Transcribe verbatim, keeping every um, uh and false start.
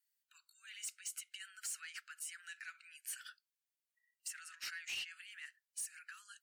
покоились постепенно в своих подземных гробницах. Всеразрушающее время свергало